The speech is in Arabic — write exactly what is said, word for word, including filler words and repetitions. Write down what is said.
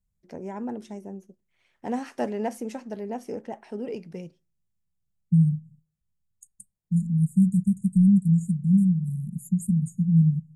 طب يا عم انا مش عايزه انزل، انا هحضر لنفسي مش هحضر لنفسي، يقول لك لا حضور اجباري. مم. لا، بس انت كده كمان تاخد بالك من الاساس المفروض